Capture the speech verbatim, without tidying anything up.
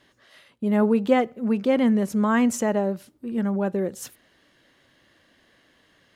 You know, we get we get in this mindset of, you know, whether it's